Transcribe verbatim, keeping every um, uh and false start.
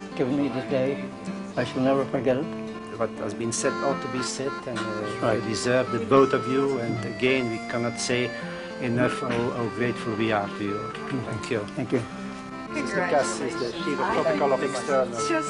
Given me this day, I shall never forget it. What has been said ought to be said, and uh, right. I deserve it, both of you, and again, we cannot say enough how, how grateful we are to you. Thank you. Thank you. Sister Cass is the Chief of Protocol of External.